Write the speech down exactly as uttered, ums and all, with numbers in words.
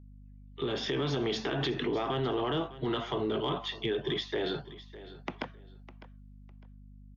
Les seves amistats hi trobaven alhora una font de goig i de tristesa.